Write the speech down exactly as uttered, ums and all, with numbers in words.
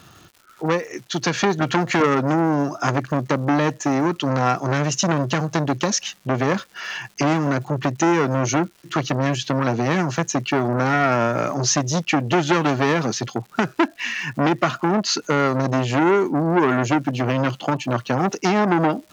Ouais, tout à fait. D'autant que nous, avec nos tablettes et autres, on a, on a investi dans une quarantaine de casques de V R et on a complété nos jeux. Toi qui aimes bien justement la V R, en fait, c'est qu'on a, on s'est dit que deux heures de V R, c'est trop. Mais par contre, euh, on a des jeux où le jeu peut durer une heure trente, une heure quarante et à un moment,